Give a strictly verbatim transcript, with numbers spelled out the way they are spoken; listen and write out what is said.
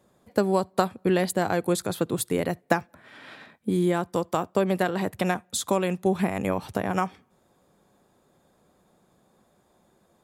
vuotta yleistä ja aikuiskasvatustiedettä ja tota, toimin tällä hetkellä SKOLin puheenjohtajana.